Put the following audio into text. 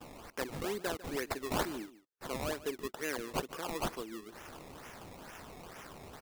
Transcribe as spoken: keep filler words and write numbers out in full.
Come way back here to the sea, so I have been preparing for trials for you.